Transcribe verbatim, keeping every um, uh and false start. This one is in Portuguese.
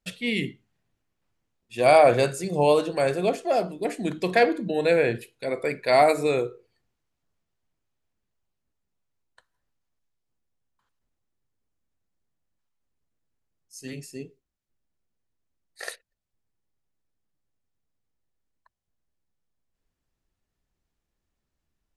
acho que já já desenrola demais. Eu gosto, eu gosto muito. Tocar é muito bom, né, velho? Tipo, o cara tá em casa. Sim, sim.